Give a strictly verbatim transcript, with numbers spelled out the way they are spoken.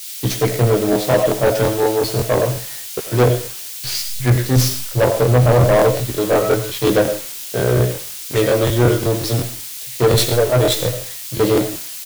Hiç beklemiyordum o saatte Sercan'ın olmasını falan. Böyle striptease klaplarına falan davet ediyorlardı şeyden. E, meydanda gidiyoruz, bu bizim Türkiye'de şeyler var işte, gelin